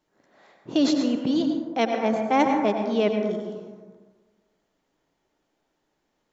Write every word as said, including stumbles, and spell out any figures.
H D B, M S F, and E M A.